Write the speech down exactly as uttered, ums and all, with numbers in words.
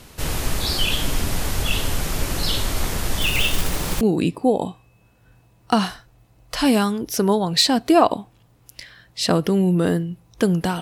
午一过，啊，太阳怎么往下掉？小动物们瞪大